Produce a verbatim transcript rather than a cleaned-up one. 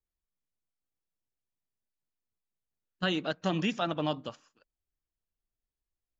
طيب التنظيف انا بنظف.